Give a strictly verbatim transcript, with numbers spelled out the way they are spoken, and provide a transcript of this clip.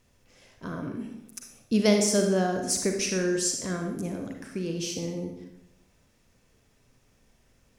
um, events of the, the scriptures, um, you know, like creation,